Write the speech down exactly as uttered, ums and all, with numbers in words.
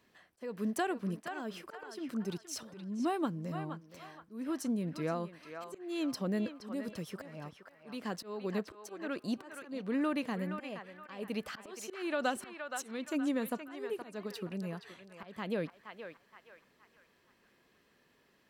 제가 문자를 보니까 휴가 가신 분들이 정말 많네요. 노효진 님도요. 혜진님, 저는 오늘부터 휴가예요. 우리 가족 오늘 포천으로 이박 삼일 물놀이 가는데 아이들이 다섯 시에 일어나서 짐을 챙기면서 빨리 가자고 조르네요. 잘 다녀올